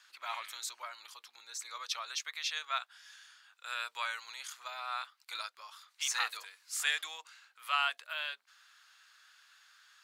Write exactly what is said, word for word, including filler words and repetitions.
که به هر حال تونسته بایر مونیخ تو بوندسلیگا به چالش بکشه و بایر مونیخ و گلادباخ سه دو سه دو و